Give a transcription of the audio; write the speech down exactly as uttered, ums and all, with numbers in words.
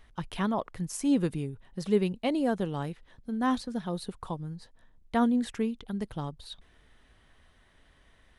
I cannot conceive of you as living any other life than that of the House of Commons, Downing Street and the clubs.